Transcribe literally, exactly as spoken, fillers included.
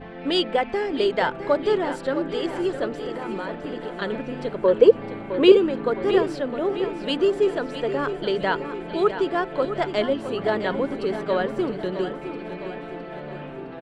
మీ గత లేదా కొత్త రాష్ట్రం దేశీయ సంస్థగా మార్పిడికి అనుమతించకపోతే, మీరు మీ కొత్త రాష్ట్రంలో విదేశీ సంస్థగా లేదా పూర్తిగా కొత్త ఎల్ఎల్సీగా నమోదు చేసుకోవాల్సి ఉంటుంది.